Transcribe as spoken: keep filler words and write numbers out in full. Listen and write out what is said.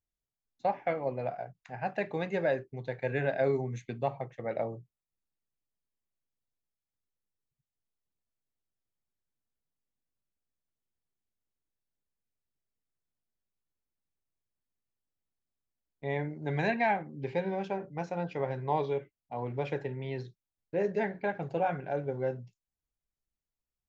صح ولا لا؟ يعني حتى الكوميديا بقت متكررة قوي ومش بتضحك شبه الأول. يعني لما نرجع لفيلم مثلا مثلا شبه الناظر أو الباشا تلميذ، تلاقي الضحك كده كان طالع من القلب بجد.